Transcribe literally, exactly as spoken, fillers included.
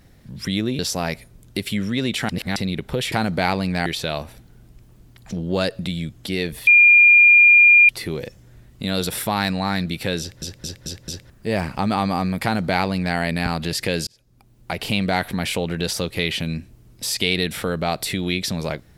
really just like, if you really try to continue to push, kind of battling that yourself, what do you give to it? You know, there's a fine line because, yeah, I'm I'm I'm kind of battling that right now just because I came back from my shoulder dislocation, skated for about two weeks and was like,